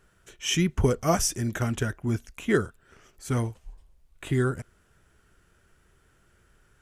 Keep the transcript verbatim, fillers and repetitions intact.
She put us in contact with Keir. So Keir